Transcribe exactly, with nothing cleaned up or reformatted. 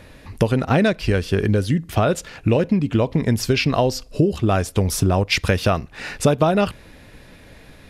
Doch in einer Kirche in der Südpfalz läuten die Glocken inzwischen aus Hochleistungslautsprechern. Seit Weihnachten